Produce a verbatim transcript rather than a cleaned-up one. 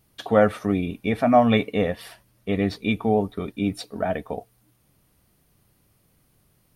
square free if and only if it is equal to its radical.